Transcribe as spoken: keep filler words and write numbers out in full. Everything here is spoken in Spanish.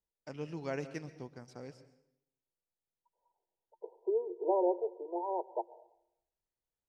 a los lugares que nos tocan, ¿sabes? Sí, la verdad que sí nos adaptamos.